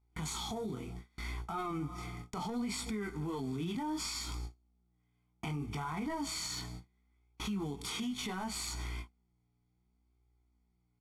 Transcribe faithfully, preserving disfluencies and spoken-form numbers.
us holy. Um, the Holy Spirit will lead us and guide us. He will teach us